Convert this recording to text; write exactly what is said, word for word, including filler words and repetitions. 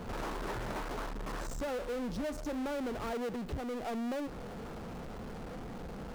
So in just a moment I will be coming among